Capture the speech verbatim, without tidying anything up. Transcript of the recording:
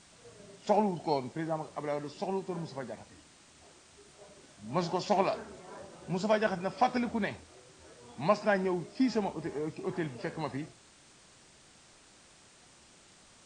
soxlawut ko woon président Abdoulaye Wade soxlawutoon Moustapha Diakhaté mas ko soxla Moustapha Diakhaté na fàttaliku ne mas naa ñëw fii sama hôtel ci hôtel bi fekk ma fi